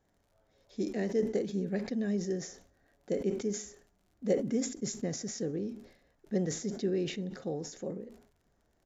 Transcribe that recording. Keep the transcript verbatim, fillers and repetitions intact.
He added that he recognises that it is that this is necessary when the situation calls for it.